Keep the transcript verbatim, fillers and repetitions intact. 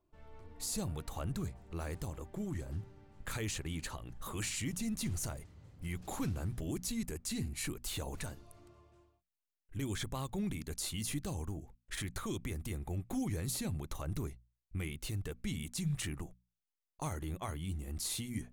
项目团队来到了孤园，开始了一场和时间竞赛与困难搏击的建设挑战。六十八公里的崎岖道路是特变电工孤园项目团队每天的必经之路。二零二一年七月，